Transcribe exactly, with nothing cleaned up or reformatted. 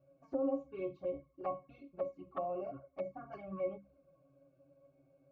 Solo specie, la P. versicolor, è stata rinvenuta